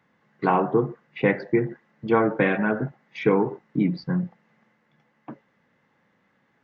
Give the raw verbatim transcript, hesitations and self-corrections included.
Plauto, Shakespeare, George Bernard Shaw, Ibsen.